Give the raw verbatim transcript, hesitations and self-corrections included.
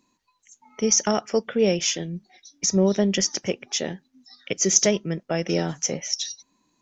This artful creation is more than just a picture, it's a statement by the artist.